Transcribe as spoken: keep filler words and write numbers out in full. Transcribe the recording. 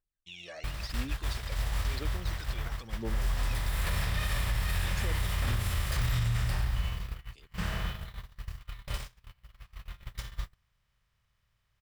Y ahí sí, pues te tomas eso como si te estuvieras tomando una botella. Bien fuerte.